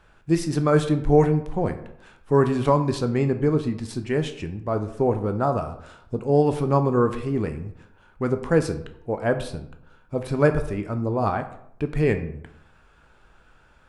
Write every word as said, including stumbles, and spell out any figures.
This is a most important point, for it is on this amenability to suggestion by the thought of another that all the phenomena of healing, whether present or absent, of telepathy and the like, depend.